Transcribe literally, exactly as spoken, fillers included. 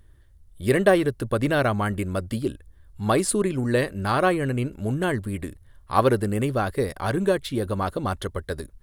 இரண்டாயிரத்து பதினாறாம் ஆண்டின் மத்தியில், மைசூரில் உள்ள நாராயணனின் முன்னாள் வீடு அவரது நினைவாக அருங்காட்சியகமாக மாற்றப்பட்டது.